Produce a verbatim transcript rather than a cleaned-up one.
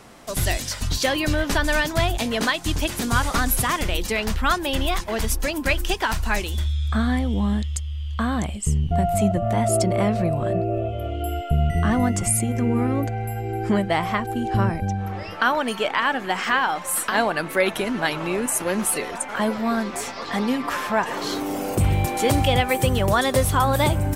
Search. Show your moves on the runway and you might be picked to model on Saturday during Prom Mania or the Spring Break Kickoff Party. I want eyes that see the best in everyone. I want to see the world with a happy heart. I want to get out of the house. I want to break in my new swimsuit. I want a new crush. Didn't get everything you wanted this holiday?